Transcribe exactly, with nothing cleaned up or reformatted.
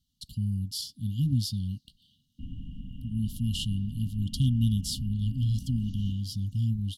cards, and I was like refreshing every ten minutes for like all three days. Like I was